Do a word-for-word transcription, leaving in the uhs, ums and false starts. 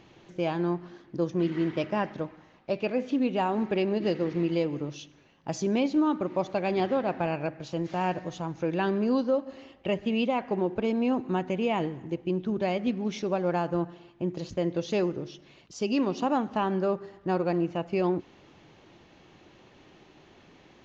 este ano dos mil vinte e catro e que recibirá un premio de dous mil euros. Así mesmo, a proposta gañadora para representar o San Froilán miúdo recibirá como premio material de pintura e dibuixo valorado en trescentos euros. Seguimos avanzando na organización